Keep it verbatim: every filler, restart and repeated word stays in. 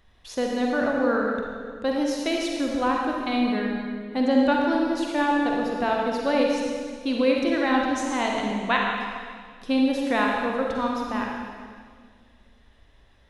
said never a word, but his face grew black with anger, and unbuckling the strap that was about his waist, he waved it around his head, and whack came the strap over Tom's back.